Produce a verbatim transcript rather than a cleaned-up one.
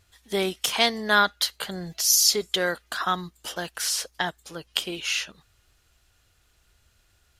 They cannot consider complex application.